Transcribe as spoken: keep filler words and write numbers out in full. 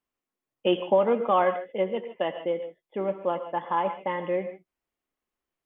A quarter guard is expected to reflect the high standards